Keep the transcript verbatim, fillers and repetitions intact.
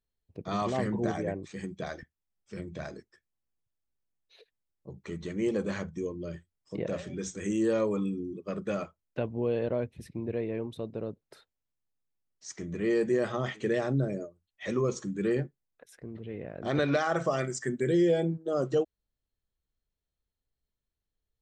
اه، تطلع فهمت قروض عليك يعني. فهمت عليك فهمت عليك. اوكي، جميلة دهب دي والله، خدها في يا- الليستة هي والغردقة. طب وايه رايك في اسكندريه يوم صد رد؟ اسكندرية دي ها، احكي لي عنها يا مان. حلوة اسكندرية. اسكندريه انت انا اللي اعرفه عن اسكندرية انه جو